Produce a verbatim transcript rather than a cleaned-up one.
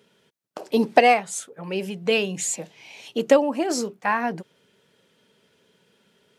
impresso, é uma evidência. Então, o resultado